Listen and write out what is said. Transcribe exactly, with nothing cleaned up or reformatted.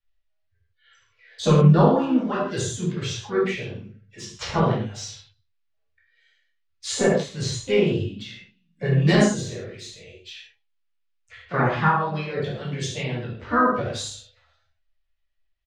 So knowing what the superscription is telling us sets the stage, the necessary stage, for how we are to understand the purpose